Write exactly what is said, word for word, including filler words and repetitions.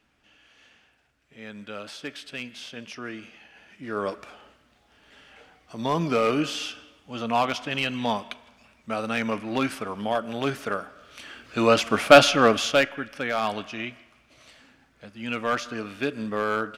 in uh, sixteenth century Europe. Among those was an Augustinian monk by the name of Luther, Martin Luther, who was professor of sacred theology at the University of Wittenberg